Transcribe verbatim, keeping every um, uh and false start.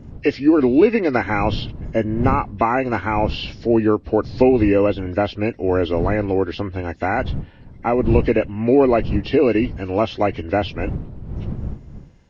If you're living in the house and not buying the house for your portfolio as an investment or as a landlord or something like that, I would look at it more like utility and less like investment.